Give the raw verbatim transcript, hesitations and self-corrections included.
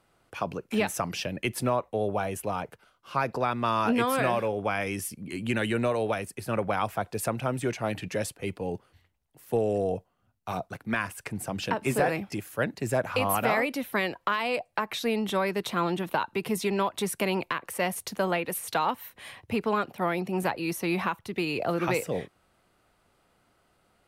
public consumption. Yeah. It's not always like high glamour. No. It's not always, you know, you're not always, it's not a wow factor. Sometimes you're trying to dress people for uh, like mass consumption. Absolutely. Is that different? Is that harder? It's very different. I actually enjoy the challenge of that because you're not just getting access to the latest stuff. People aren't throwing things at you, so you have to be a little Hustle. bit...